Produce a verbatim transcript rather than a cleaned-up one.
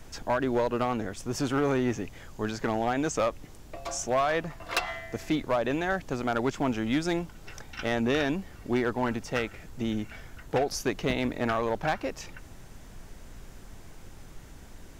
It's already welded on there, so this is really easy. We're just going to line this up, slide the feet right in there, doesn't matter which ones you're using, and then we are going to take the bolts that came in our little packet